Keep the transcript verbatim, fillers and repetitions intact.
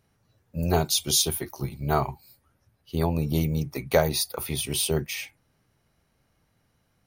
Not specifically, no. He only gave me the geist of his research.